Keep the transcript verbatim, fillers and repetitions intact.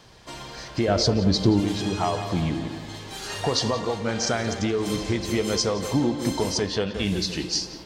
Here are some of the stories we have for you. Cross River government signs deal with H V M S L Group to concession industries.